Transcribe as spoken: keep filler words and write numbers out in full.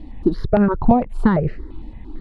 of Spa quite safe.